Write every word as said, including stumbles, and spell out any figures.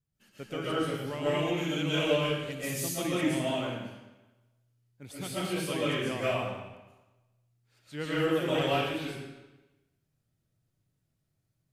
That there's, that there's a groan in the middle of it, and somebody's on it. And it's, and it's not just somebody, it's God. God. So you ever, so you ever feel like life is just